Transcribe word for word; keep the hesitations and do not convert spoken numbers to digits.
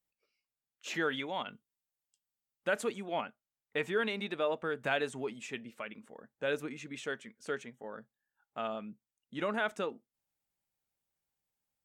cheer you on. That's what you want. If you're an indie developer, that is what you should be fighting for. That is what you should be searching searching for. Um, you don't have to